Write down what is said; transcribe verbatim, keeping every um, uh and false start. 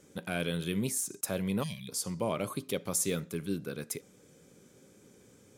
är en remissterminal som bara skickar patienter vidare till